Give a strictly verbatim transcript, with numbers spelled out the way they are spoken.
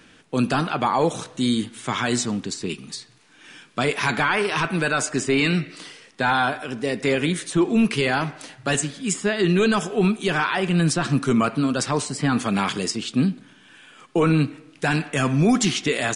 und dann aber auch die Verheißung des Segens. Bei Haggai hatten wir das gesehen, da, der, der rief zur Umkehr, weil sich Israel nur noch um ihre eigenen Sachen kümmerten und das Haus des Herrn vernachlässigten. Und dann ermutigte er